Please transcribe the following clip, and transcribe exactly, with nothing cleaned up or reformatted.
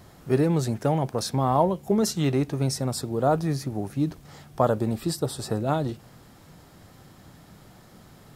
Veremos então na próxima aula como esse direito vem sendo assegurado e desenvolvido para benefício da sociedade